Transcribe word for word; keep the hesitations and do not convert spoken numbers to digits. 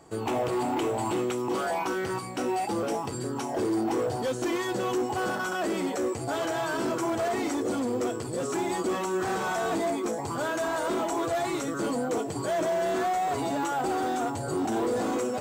يسيد الله أنا وليته يسيد الله أنا وليته